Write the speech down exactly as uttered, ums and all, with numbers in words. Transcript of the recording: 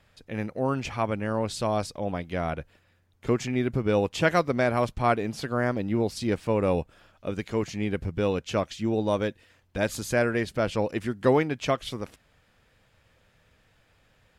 and an orange habanero sauce. Oh, my God. Coach Anita Pabil. Check out the Madhouse Pod Instagram, and you will see a photo of the Coach Anita Pabil at Chuck's. You will love it. That's the Saturday special. If you're going to Chuck's for the